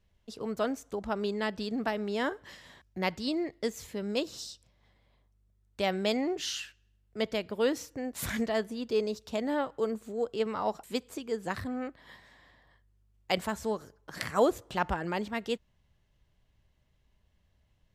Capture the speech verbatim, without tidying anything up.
Nicht umsonst Dopamin Nadine bei mir. Nadine ist für mich der Mensch mit der größten Fantasie, den ich kenne und wo eben auch witzige Sachen einfach so rausplappern. Manchmal geht